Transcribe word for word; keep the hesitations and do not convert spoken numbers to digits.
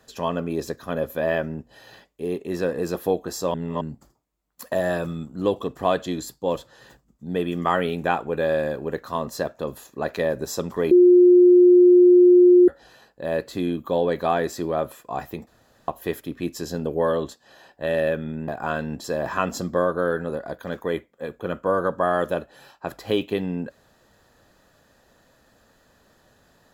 Astronomy is a kind of um, is a is a focus on um, local produce, but maybe marrying that with a with a concept of like uh, there's some great uh, two Galway guys who have, I think, top fifty pizzas in the world, um, and uh, Hanson Burger, another a kind of great uh, kind of burger bar that have taken